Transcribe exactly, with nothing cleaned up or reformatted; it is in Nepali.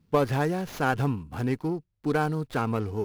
पझाया साधम भनेको पुरानो चामल हो।